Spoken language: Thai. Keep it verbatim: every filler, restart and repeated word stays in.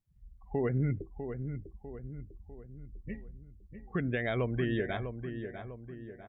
คุณคุณคุณคุณคุณยังอารมณ์ดีอยู่นะอารมณ์ดีอยู่นะอารมณ์ดีอยู่นะ